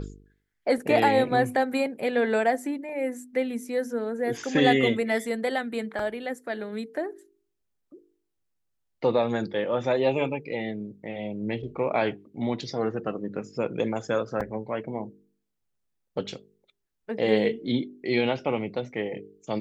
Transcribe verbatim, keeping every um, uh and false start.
Es que además Eh, también el olor a cine es delicioso, o sea, es como la sí, combinación del ambientador y las palomitas. totalmente. O sea, ya se cuenta que en, en México hay muchos sabores de palomitas, o sea, demasiados, o sea, como- hay como ocho. Eh, Ok. y, y unas palomitas que son